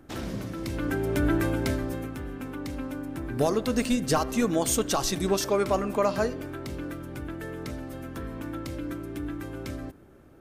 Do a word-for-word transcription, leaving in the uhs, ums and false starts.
বলো তো দেখি জাতীয় মৎস্য চাষী দিবস কবে পালন করা হয়?